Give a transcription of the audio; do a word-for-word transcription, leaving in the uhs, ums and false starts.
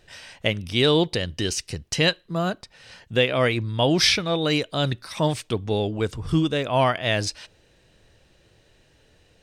and guilt and discontentment. They are emotionally uncomfortable with who they are as